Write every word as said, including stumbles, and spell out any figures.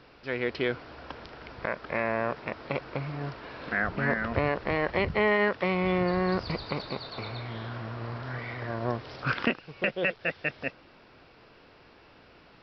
Right here too.